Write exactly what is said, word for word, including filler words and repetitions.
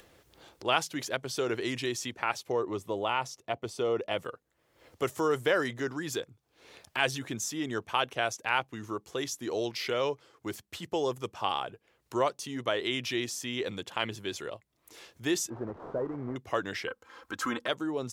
Last week's episode of A J C Passport was the last episode ever, but for a very good reason. As you can see in your podcast app, we've replaced the old show with People of the Pod, brought to you by A J C and the Times of Israel. This is an exciting new partnership between everyone's